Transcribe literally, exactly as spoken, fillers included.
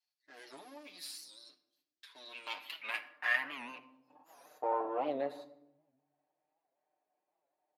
Louis to not let any foreigners